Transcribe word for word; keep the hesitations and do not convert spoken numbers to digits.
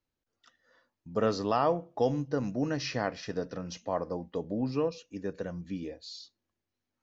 Breslau compta amb una xarxa de transport d'autobusos i de tramvies.